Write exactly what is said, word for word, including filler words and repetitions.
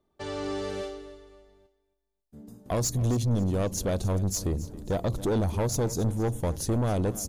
Ausgeglichen im Jahr zweitausendzehn. Der aktuelle Haushaltsentwurf war zehnmal letzten